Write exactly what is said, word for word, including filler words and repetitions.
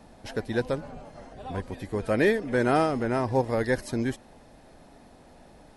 Eskatiletan, bai potikoetan, bena, bena hor agertzen duz.